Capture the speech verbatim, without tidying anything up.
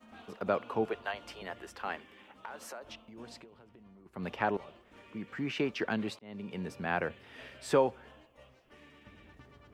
about COVID nineteen at this time. As such, your skill has been removed from the catalog. We appreciate your understanding in this matter. So